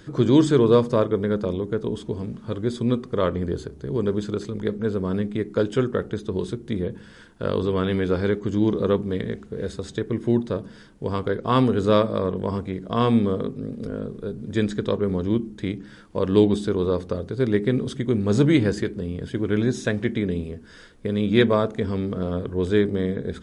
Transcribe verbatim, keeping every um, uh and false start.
खजूर से रोज़ा अफ्तार करने का ताल्लुक है तो उसको हम हरगिज़ सुन्नत करार नहीं दे सकते। वो नबी सल्लल्लाहु अलैहि वसल्लम के अपने ज़माने की एक कल्चरल प्रैक्टिस तो हो सकती है। उस ज़माने में ज़ाहिर खजूर अरब में एक ऐसा स्टेपल फूड था, वहाँ का एक आम ग़िज़ा और वहाँ की एक आम जिन्स के तौर पे मौजूद थी और लोग उससे रोज़ा अफ्तारते थे, लेकिन उसकी कोई मजहबी हैसियत नहीं है, उसकी कोई रिलीजियस सैंक्टिटी नहीं है। यानी ये बात कि हम रोज़े में